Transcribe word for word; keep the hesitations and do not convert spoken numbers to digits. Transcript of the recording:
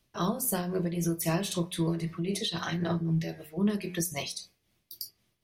Aussagen über die Sozialstruktur und die politische Einordnung der Bewohner gibt es nicht.